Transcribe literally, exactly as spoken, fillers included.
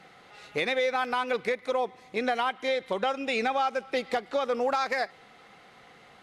எனவேதான் நாங்கள் கேட்கிறோம், இந்த நாட்டிலே தொடர்ந்து இனவாதத்தை கக்குவதனூடாக